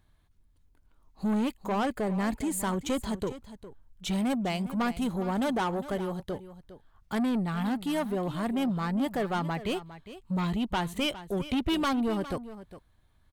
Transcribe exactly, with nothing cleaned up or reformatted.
હું એક કોલ કરનારથી સાવચેત હતો જેણે બેંકમાંથી હોવાનો દાવો કર્યો હતો અને નાણાકીય વ્યવહારને માન્ય કરવા માટે મારી પાસે ઓ ટી પી માંગ્યો હતો.